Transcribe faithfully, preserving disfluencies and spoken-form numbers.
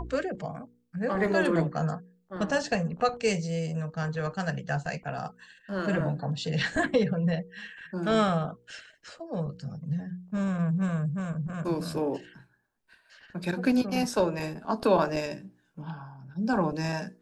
ブルボンあれはブルボンかな、うん、まあ、確かにパッケージの感じはかなりダサいから、うん、ブルボンかもしれないよね。うん。うん、そうだね。うん、うん、うん、うん。そうそう。逆にね、そうね。あとはね、まあ、なんだろうね。